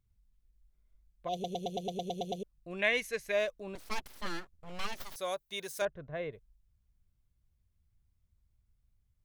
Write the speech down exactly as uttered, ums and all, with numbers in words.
उन्नैस सए उनसठि सँ उन्नैस सए तिरसठि धरि।